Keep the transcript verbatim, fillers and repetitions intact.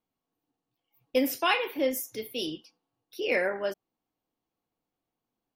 In spite of his defeat, Keir was